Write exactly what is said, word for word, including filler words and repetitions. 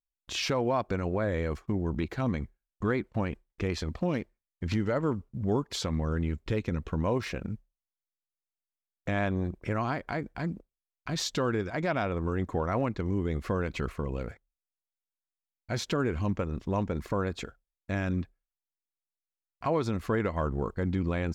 show up in a way of who we're becoming. Great point, case in point. If you've ever worked somewhere and you've taken a promotion, and, you know, I, I, I, I started, I got out of the Marine Corps and I went to moving furniture for a living. I started humping, lumping furniture, and I wasn't afraid of hard work. I'd do land,